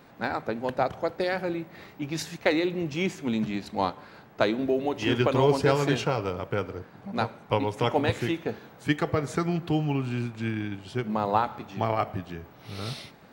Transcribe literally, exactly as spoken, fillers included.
né? Ela está em contato com a terra ali. E que isso ficaria lindíssimo, lindíssimo. Ó, tá aí um bom motivo para não acontecer. E ele trouxe ela lixada, a pedra. Para mostrar como, como é que fica. Fica parecendo um túmulo de... de, de uma lápide. Uma lápide, né?